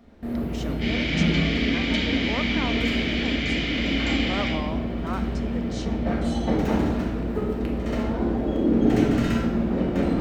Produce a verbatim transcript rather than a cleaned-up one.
Show gratitude, not to the or proudly complaint, above all, not to the children.